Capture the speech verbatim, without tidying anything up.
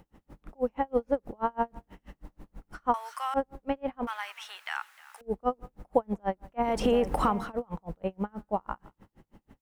กูแค่รู้สึกว่าเขาก็ไม่ได้ทำอะไรผิดอ่ะกูก็ควรจะแก้ที่ความคาดหวังของตัวเองมากกว่า